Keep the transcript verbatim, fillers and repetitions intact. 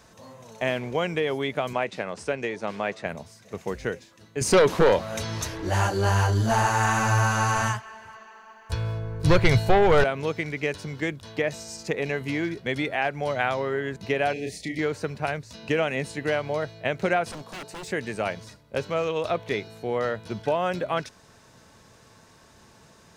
and one day a week on my channel, Sundays on my channels before church. It's so cool. La, la, la. Looking forward, I'm looking to get some good guests to interview, maybe add more hours, get out of the studio sometimes, get on Instagram more, and put out some cool t-shirt designs. That's my little update for the Bond Entrepreneur.